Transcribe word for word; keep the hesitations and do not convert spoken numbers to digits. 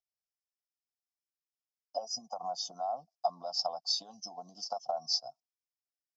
És internacional amb les seleccions juvenils de França.